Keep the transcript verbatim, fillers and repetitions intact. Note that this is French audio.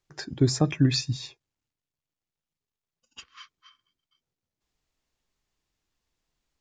de Sainte-Lucie.